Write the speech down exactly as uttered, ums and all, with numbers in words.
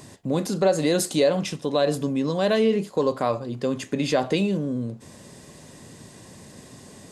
Muitos brasileiros que eram titulares do Milan era ele que colocava. Então, tipo, ele já tem um,